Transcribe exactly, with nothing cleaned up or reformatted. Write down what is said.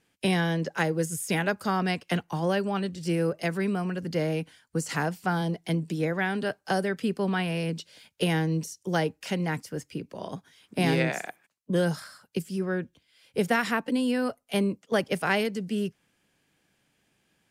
And I was a stand-up comic, and all I wanted to do every moment of the day was have fun and be around other people my age and like connect with people. And yeah. ugh, if you were, if that happened to you, and like if I had to be